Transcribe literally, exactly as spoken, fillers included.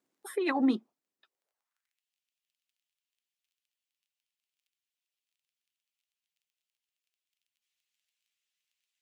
Filme.